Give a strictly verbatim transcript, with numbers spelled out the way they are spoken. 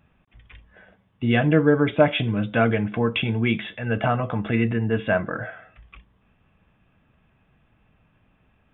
The under-river section was dug in fourteen weeks and the tunnel completed in December.